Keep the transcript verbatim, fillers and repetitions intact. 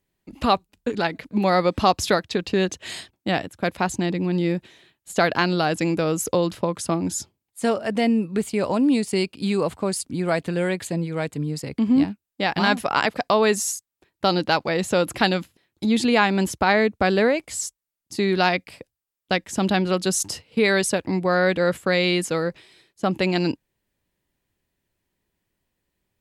pop, like more of a pop structure to it. Yeah, it's quite fascinating when you start analyzing those old folk songs. So uh, then with your own music, you, of course, you write the lyrics and you write the music. Mm-hmm. Yeah. Yeah. And wow. I've, I've always done it that way. So it's kind of, usually I'm inspired by lyrics to like, like sometimes I'll just hear a certain word or a phrase or something and